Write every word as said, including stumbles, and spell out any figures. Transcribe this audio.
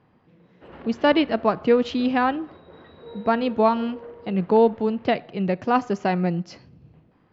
we studied about Teo Chee Hean Bani Buang and Goh Boon Teck in the class assignment